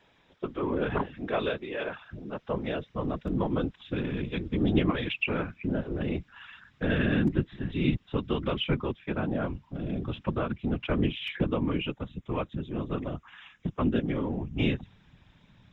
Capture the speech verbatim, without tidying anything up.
to były galerie, natomiast no, na ten moment jak gdyby nie ma jeszcze finalnej decyzji co do dalszego otwierania gospodarki. No, trzeba mieć świadomość, że ta sytuacja związana z pandemią nie jest